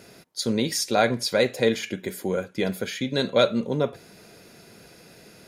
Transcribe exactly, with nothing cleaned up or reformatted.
Zunächst lagen zwei Teilstücke vor, die an verschiedenen Orten unabhängig